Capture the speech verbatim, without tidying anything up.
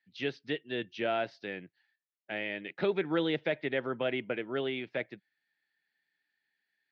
just didn't adjust. And, and COVID really affected everybody, but it really affected